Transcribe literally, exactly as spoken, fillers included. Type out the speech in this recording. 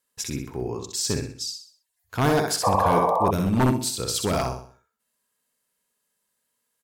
paused since. Kayaks can cope with a monster swell.